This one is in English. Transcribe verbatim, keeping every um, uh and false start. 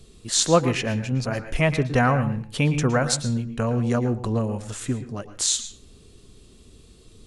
The sluggish engines, I panted down and came to rest in the dull yellow glow of the field lights.